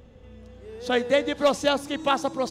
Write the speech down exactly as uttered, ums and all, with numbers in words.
Só entende processo quem passa processo.